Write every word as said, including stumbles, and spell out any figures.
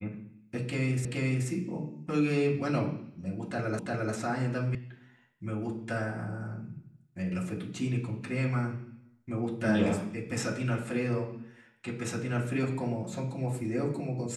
Es que, es que sí, po, porque, bueno, me gusta la, gusta la lasaña también, me gusta eh, los fettuccines con crema, me gusta el, es- Ya. el pesatino Alfredo, que el pesatino Alfredo es como, son como fideos como con